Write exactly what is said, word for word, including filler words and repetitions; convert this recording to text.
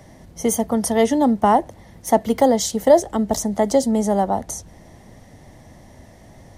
Si s'aconsegueix un empat, s'aplica les xifres amb percentatges més elevats.